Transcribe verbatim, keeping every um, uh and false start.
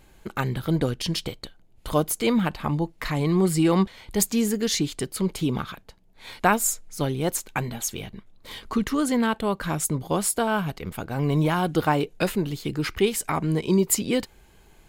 anderen deutschen Städte. Trotzdem hat Hamburg kein Museum, das diese Geschichte zum Thema hat. Das soll jetzt anders werden. Kultursenator Carsten Broster hat im vergangenen Jahr drei öffentliche Gesprächsabende initiiert,